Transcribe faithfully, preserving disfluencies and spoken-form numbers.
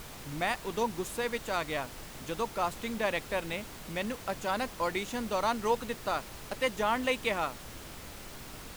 ਮੈਂ ਉਦੋਂ ਗੁੱਸੇ ਵਿੱਚ ਆ ਗਿਆ ਜਦੋਂ ਕਾਸਟਿੰਗ ਡਾਇਰੈਕਟਰ ਨੇ ਮੈਨੂੰ ਅਚਾਨਕ ਆਡੀਸ਼ਨ ਦੌਰਾਨ ਰੋਕ ਦਿੱਤਾ ਅਤੇ ਜਾਣ ਲਈ ਕਿਹਾ।